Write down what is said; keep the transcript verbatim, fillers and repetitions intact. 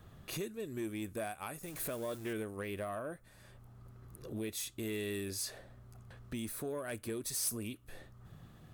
Kidman movie that I think fell under the radar, which is Before I Go to Sleep.